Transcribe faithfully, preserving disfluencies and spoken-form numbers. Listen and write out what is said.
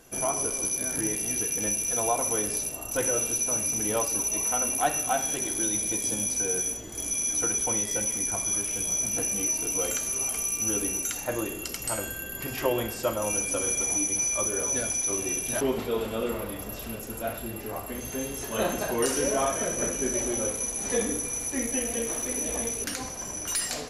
processes to create music, and in, in a lot of ways, it's like I was just telling somebody else, it, it kind of, I, I think it really fits into sort of twentieth century composition techniques of like really heavily kind of controlling some elements of it, but leaving other elements yeah. totally. It's cool to build another one of these instruments that's actually dropping things, like these boards are dropping, like physically like ding, ding, ding, ding, ding, ding.